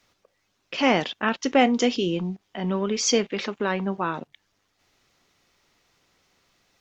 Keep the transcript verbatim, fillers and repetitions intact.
Cer ar dy ben dy hun yn ôl i sefyll o flaen y wal.